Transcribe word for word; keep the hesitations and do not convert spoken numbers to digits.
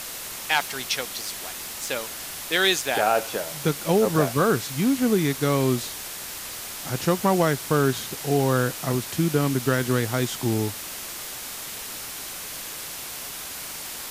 after he choked his wife. So there is that. Gotcha. The old okay. reverse. Usually it goes, I choked my wife first, or I was too dumb to graduate high school.